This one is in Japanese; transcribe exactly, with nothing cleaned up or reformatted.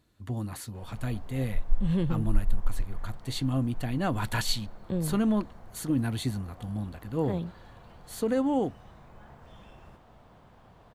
ボーナスをはたいてアンモナイトの化石を買ってしまうみたいな私、うん、それもすごいナルシズムだと思うんだけど、はい、それを